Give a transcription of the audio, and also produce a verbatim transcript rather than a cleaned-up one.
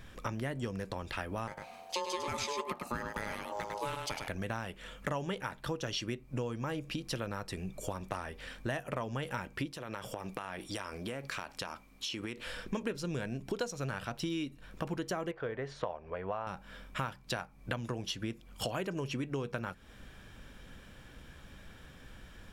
อำญาติโยมในตอนท้ายว่าจากกันไม่ได้เราไม่อาจเข้าใจชีวิตโดยไม่พิจารณาถึงความตายและเราไม่อาจพิจารณาความตายอย่างแยกขาดจากชีวิตมันเปรียบเสมือนพุทธศาสนาครับที่พระพุทธเจ้าได้เคยได้สอนไว้ว่าหากจะดำรงชีวิตขอให้ดำรงชีวิตโดยตระหนัก